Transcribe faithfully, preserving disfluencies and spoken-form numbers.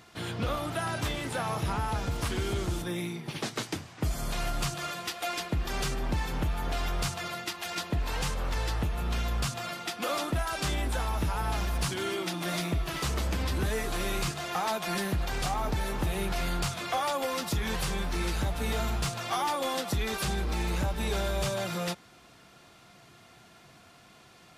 No, that means I'll have to leave. No, that means I'll have to leave. Lately, I've been, I've been thinking, I want you to be happier. I want you to be happier.